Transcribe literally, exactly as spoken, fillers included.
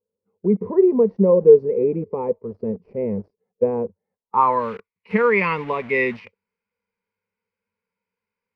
we pretty much know there's an eighty-five percent chance that our carry-on luggage